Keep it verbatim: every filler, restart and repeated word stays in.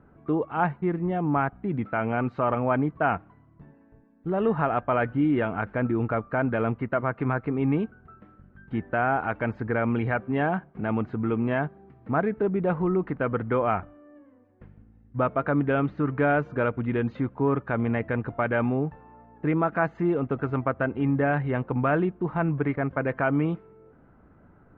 itu akhirnya mati di tangan seorang wanita. Lalu hal apa lagi yang akan diungkapkan dalam kitab Hakim-Hakim ini? Kita akan segera melihatnya, namun sebelumnya, mari terlebih dahulu kita berdoa. Bapa kami dalam surga, segala puji dan syukur kami naikkan kepadamu. Terima kasih untuk kesempatan indah yang kembali Tuhan berikan pada kami,